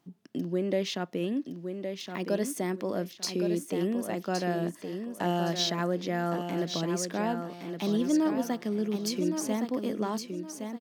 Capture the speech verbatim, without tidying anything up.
window shopping. Window shopping. I got a sample of two things. I got a, a shower gel and a body scrub. And even though it was like a little tube sample, it lasted.